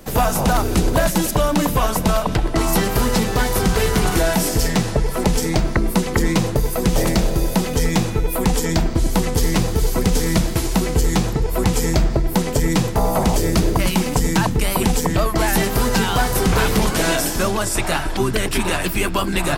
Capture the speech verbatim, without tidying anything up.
Faster, blessings coming faster. It's a Fuji party, baby, yes. Fuji, Fuji, Fuji, Fuji, Fuji, Fuji, Fuji, Fuji, Fuji, Fuji, Fuji. Okay, alright. Fuji party, baby, yes. The one sicker, pull that trigger if you're a bum nigga.